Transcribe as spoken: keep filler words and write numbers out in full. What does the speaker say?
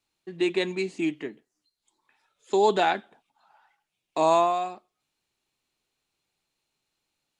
they can be seated, so that uh,